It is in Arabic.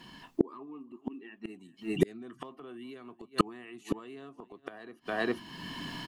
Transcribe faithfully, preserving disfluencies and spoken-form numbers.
واول دخول اعدادي، لان الفتره دي انا كنت واعي شويه، فكنت عارف عارف